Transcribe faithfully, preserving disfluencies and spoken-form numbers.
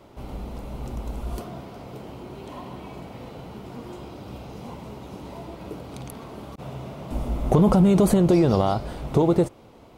この亀戸線というのは東武鉄